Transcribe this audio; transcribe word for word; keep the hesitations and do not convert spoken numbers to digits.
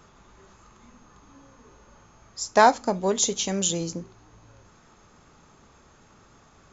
ставка больше чем жизнь